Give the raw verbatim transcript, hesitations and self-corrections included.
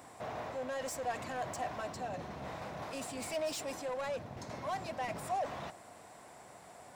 You'll notice that I can't tap my toe. If you finish with your weight on your back foot,